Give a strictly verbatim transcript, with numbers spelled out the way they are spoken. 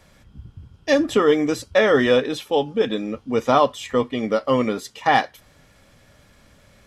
Entering this area is forbidden without stroking the owner's cat.